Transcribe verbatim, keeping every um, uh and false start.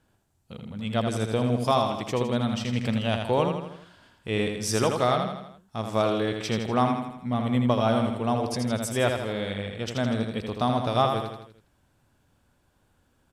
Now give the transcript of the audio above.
אני אגע בזה יותר מאוחר, אבל תקשורת בין אנשים היא כנראה הכל. זה לא קל, אבל כשכולם מאמינים ברעיון וכולם רוצים להצליח ויש להם את אותה מטרה,